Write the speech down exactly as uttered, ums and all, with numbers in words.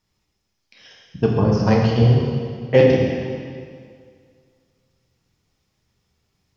The boys thank him, Eddie.